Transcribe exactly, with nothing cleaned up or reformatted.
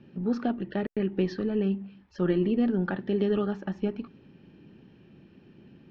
busca aplicar el peso de la ley sobre el líder de un cartel de drogas asiático